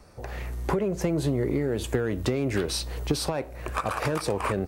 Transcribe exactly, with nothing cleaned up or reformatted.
Putting things in your ear is very dangerous. Just like a pencil can